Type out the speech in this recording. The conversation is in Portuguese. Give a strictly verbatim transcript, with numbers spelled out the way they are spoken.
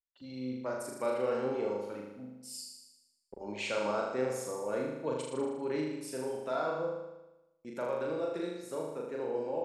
que participar de uma reunião. Eu falei, putz, vão me chamar a atenção. Aí, pô, te procurei, vi que você não tava, e tava dando na televisão, que tá tendo o maior